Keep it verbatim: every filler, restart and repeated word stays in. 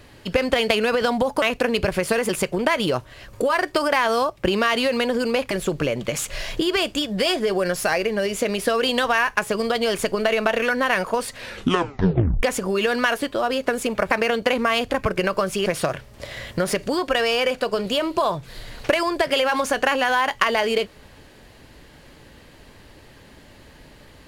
I P E M treinta y nueve Don Bosco, maestros ni profesores el secundario. Cuarto grado primario en menos de un mes que en suplentes. Y Betty, desde Buenos Aires, nos dice, mi sobrino va a segundo año del secundario en Barrio Los Naranjos. La p*** se jubiló en marzo y todavía están sin... Cambiaron tres maestras porque no consigue profesor. ¿No se pudo prever esto con tiempo? Pregunta que le vamos a trasladar a la directora